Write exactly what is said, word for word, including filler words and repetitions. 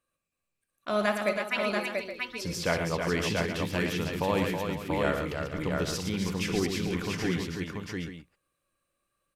Oh, that's great. That's great. That's great. Thank you. Since starting operation in two thousand five, we are become the scheme of choice in the country.